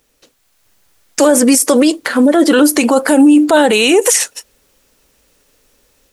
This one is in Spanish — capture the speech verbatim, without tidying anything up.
¿Tú has visto mi cámara? Yo los tengo acá en mi pared.